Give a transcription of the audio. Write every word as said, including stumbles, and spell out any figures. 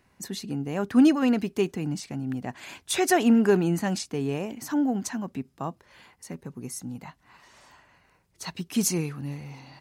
소식인데요. 돈이 보이는 빅데이터 있는 시간입니다. 최저임금 인상 시대의 성공 창업 비법 살펴보겠습니다. 자, 빅퀴즈 오늘